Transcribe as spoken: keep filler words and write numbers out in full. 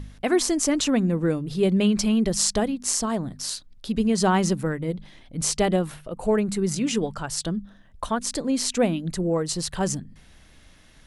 Ever since entering the room, he had maintained a studied silence, keeping his eyes averted instead of, according to his usual custom, constantly straying towards his cousin.